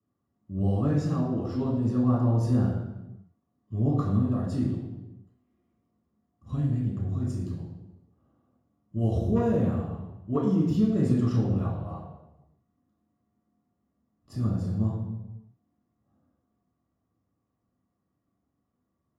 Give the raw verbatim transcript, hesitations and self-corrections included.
我为下午我说的那些话道歉，我可能有点嫉妒。我以为你不会嫉妒。我会啊，我一听那些就受不了了。今晚行吗？